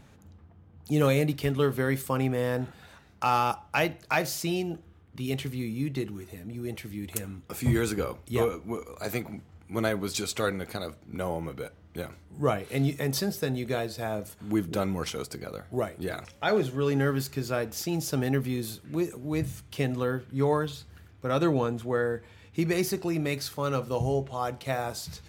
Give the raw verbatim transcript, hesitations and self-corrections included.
you know, Andy Kindler, very funny man. Uh, I I've seen the interview you did with him. You interviewed him a few years ago. Yeah, I think when I was just starting to kind of know him a bit. Yeah, right. And you, and since then, you guys have we've done more shows together. Right. Yeah. I was really nervous because I'd seen some interviews with with Kindler, yours, but other ones where he basically makes fun of the whole podcast